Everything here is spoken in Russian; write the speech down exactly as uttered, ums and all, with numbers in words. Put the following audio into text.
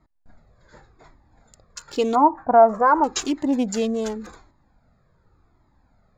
кино про замок и привидения